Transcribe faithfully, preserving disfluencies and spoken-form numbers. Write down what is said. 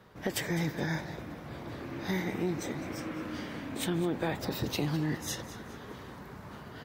That's great, but ancient. So I went back to fifteen hundreds.